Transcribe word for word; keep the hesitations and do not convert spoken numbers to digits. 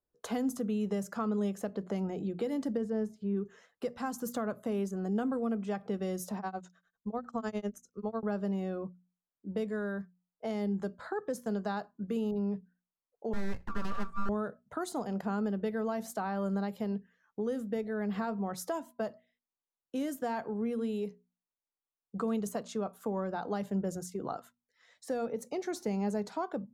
tends to be this commonly accepted thing that you get into business, you get past the startup phase, and the number one objective is to have more clients, more revenue, bigger, and the purpose then of that being or more personal income and a bigger lifestyle, and then I can live bigger and have more stuff. But is that really going to set you up for that life and business you love? So it's interesting as I talk